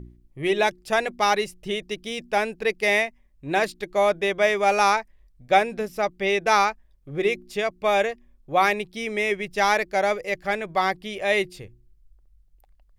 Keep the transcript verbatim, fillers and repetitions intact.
विलक्षण पारिस्थितिकी तन्त्रकेँ नष्ट कऽ देबयवला गन्धसफेदा वृक्षपर वानिकीमे विचार करब एखन बाँकी अछि।